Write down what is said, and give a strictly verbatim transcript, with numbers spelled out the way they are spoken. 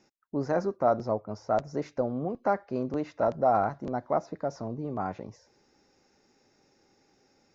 Os resultados alcançados estão muito aquém do estado da arte na classificação de imagens.